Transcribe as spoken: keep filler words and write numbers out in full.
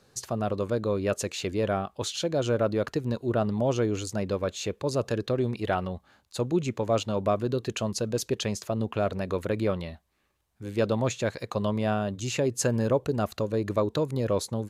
Bezpieczeństwa Narodowego Jacek Siewiera ostrzega, że radioaktywny uran może już znajdować się poza terytorium Iranu, co budzi poważne obawy dotyczące bezpieczeństwa nuklearnego w regionie. W wiadomościach Ekonomia. Dzisiaj ceny ropy naftowej gwałtownie rosną